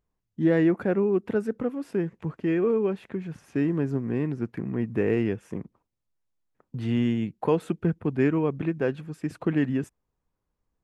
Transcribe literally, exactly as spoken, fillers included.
E aí eu quero trazer pra você, porque eu, eu acho que eu já sei mais ou menos, eu tenho uma ideia, assim, de qual superpoder ou habilidade você escolheria.